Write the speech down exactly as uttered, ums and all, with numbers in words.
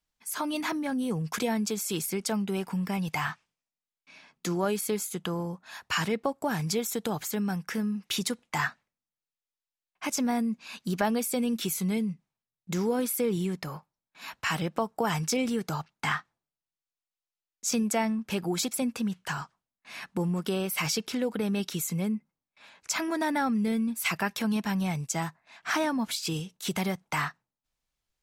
성인 한 명이 웅크려 앉을 수 있을 정도의 공간이다. 누워있을 수도 발을 뻗고 앉을 수도 없을 만큼 비좁다. 하지만 이 방을 쓰는 기수는 누워있을 이유도 발을 뻗고 앉을 이유도 없다. 신장 백오십 센티미터, 몸무게 사십 킬로그램의 기수는 창문 하나 없는 사각형의 방에 앉아 하염없이 기다렸다.